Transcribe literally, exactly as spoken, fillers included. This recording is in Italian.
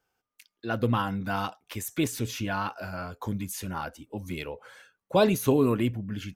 la domanda che spesso ci ha uh, condizionati, ovvero quali sono le pubblicità